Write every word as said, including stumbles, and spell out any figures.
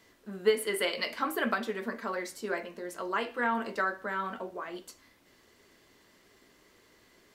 this is it. And it comes in a bunch of different colors too. I think there's a light brown, a dark brown, a white.